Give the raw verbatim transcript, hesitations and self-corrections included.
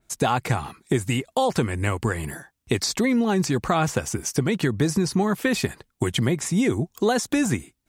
dot com is the ultimate no-brainer. It streamlines your processes to make your business more efficient, which makes you less busy.